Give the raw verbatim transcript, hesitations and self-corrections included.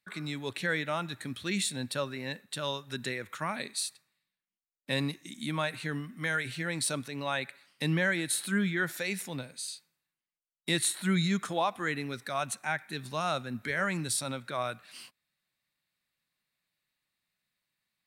in you will carry it on to completion until the, until the day of Christ. And you might hear Mary hearing something like, and Mary, it's through your faithfulness. It's through you cooperating with God's active love and bearing the Son of God